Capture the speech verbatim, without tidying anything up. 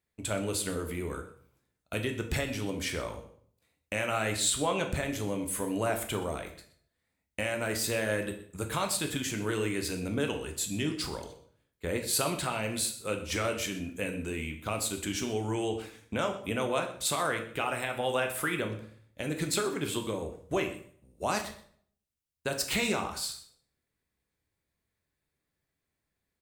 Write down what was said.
time listener or viewer, I did the pendulum show, and I swung a pendulum from left to right. And I said, the Constitution really is in the middle. It's neutral. Okay. Sometimes a judge and, and the Constitution will rule, no, you know what? Sorry, got to have all that freedom. And the conservatives will go, wait, what? That's chaos.